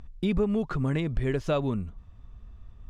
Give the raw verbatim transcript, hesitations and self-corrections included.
इभमुख म्हणे भेडसावून।